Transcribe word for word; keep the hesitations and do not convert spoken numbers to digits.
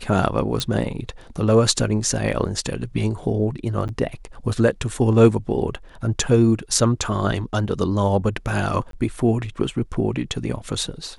however, was made. The lower studding sail, instead of being hauled in on deck, was let to fall overboard and towed some time under the larboard bow before it was reported to the officers.